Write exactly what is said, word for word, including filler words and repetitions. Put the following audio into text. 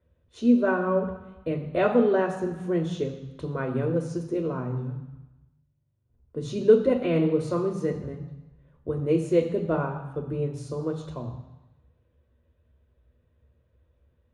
She vowed an everlasting friendship to my younger sister Eliza, but she looked at Annie with some resentment when they said goodbye for being so much talk.